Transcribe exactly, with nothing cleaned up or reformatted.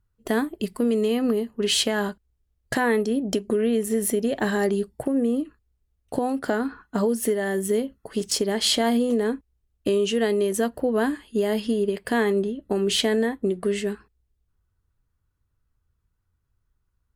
ikumi n'emwe buri shaaha kandi degrees ziri ahari ikumi konka ahu ziraze kuhikira shaaha ina enjura neeza kuba yahiire kandi omushana nigujwa.